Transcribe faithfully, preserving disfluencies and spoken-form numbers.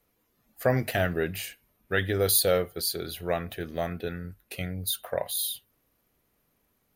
From Cambridge, regular services run to London King's Cross.